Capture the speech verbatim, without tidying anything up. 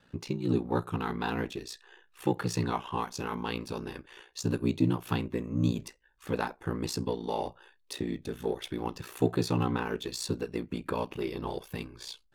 continually work on our marriages, focusing our hearts and our minds on them so that we do not find the need for that permissible law to divorce. We want to focus on our marriages so that they be godly in all things.